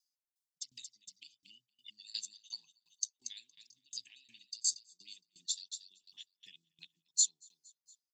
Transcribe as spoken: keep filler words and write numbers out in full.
تقدر تنبهني إن لازم أتحرك، ومع الوقت تقدر تتعلم من الجلسة الطويلة والمشاكل أكثر من المقصود.